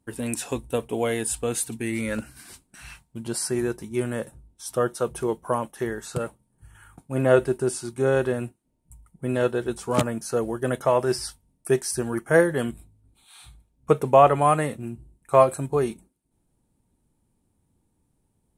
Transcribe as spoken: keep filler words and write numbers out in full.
everything's hooked up the way it's supposed to be, and we just see that the unit starts up to a prompt here. So we know that this is good, and we know that it's running. So we're going to call this fixed and repaired and put the bottom on it and call it complete.